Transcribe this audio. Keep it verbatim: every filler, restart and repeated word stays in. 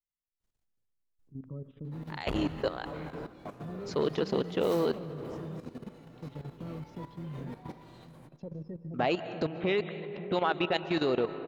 आई तो सोचो सोचो। अच्छा जैसे भाई तुम फिर तुम अभी कंफ्यूज हो रहे हो।